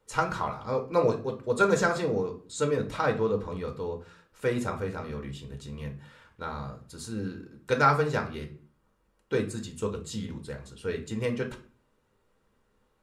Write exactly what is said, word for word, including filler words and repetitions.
参考了。呃，那我我我真的相信我身边有太多的朋友都非常非常有旅行的经验，那只是跟大家分享，也对自己做个记录这样子。所以今天就